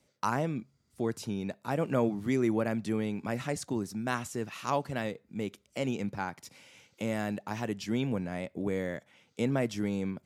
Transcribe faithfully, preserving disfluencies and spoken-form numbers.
I'm fourteen. I don't know really what I'm doing. My high school is massive. How can I make any impact? And I had a dream one night where in my dream,